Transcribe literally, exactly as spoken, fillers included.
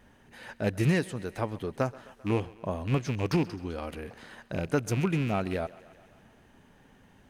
디네 손데 타부도다 로 ngapju ngaju ru go ya re ta zambuling na liya